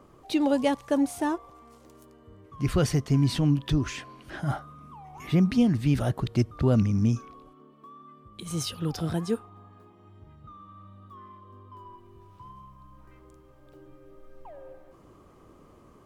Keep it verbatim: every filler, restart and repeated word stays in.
Tu me regardes comme ça ? Des fois, cette émission me touche. Ah, j'aime bien le vivre à côté de toi, Mimi. Et c'est sur l'autre radio ?